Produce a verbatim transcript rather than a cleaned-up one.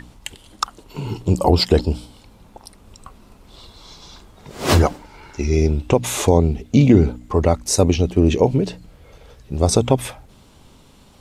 und ausstecken. Ja, den Topf von Eagle Products habe ich natürlich auch mit, den Wassertopf.